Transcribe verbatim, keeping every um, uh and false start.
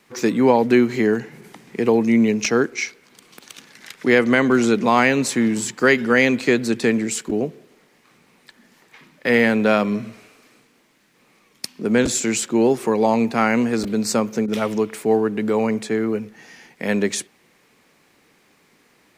that you all do here at Old Union Church. We have members at Lions whose great-grandkids attend your school. And um, the minister's school for a long time has been something that I've looked forward to going to and, and experiencing.